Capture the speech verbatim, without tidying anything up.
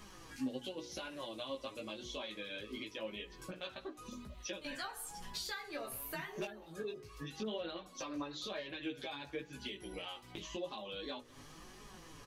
某座山哦，然后长得蛮帅的一个教练。你知道山有三种，就是你做然后长得蛮帅的，那就跟他各自解读啦。你说好了要